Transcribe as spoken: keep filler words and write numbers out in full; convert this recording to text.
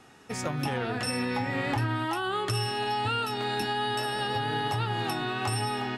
Yes, I'm hearing.